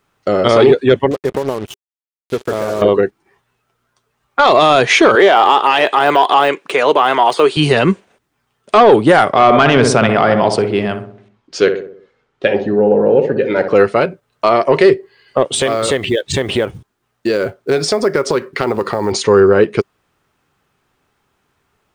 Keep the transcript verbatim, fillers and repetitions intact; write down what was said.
Uh, so uh, you, you, you pronounce uh, Oh, uh, sure, yeah. I, I am, I am Caleb. I am also he, him. Oh, yeah. Uh, my name is Sunny. I am also he, him. Sick. Thank you, Roller Roller, for getting that clarified. Uh, okay. Oh, same, uh, same here. Same here. Yeah, and it sounds like that's like kind of a common story, right? Because